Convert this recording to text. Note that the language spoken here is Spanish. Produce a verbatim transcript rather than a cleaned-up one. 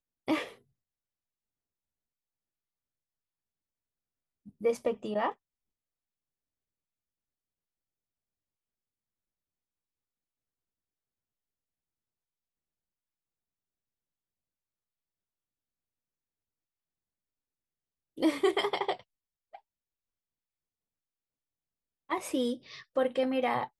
¿Despectiva? Así, porque mira,